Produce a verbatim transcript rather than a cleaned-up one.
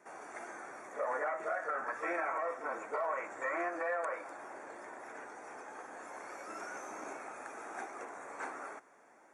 So we got Tucker, Martina, Hostman, Zoe, Dan Daly.